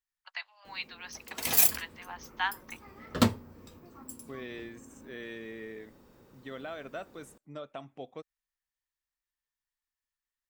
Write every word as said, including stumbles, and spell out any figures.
Muy duro, así que me sorprende bastante. Pues eh, yo la verdad, pues no, tampoco